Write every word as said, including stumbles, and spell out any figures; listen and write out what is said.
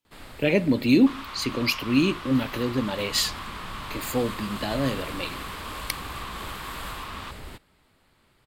Per aquest motiu s'hi construí una creu de marès, que fou pintada de vermell.